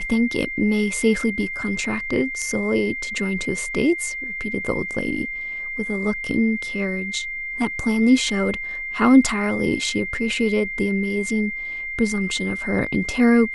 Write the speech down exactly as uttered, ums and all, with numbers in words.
think it may safely be contracted solely to join two estates, repeated the old lady, with a look and carriage that plainly showed how entirely she appreciated the amazing presumption of her interrogator.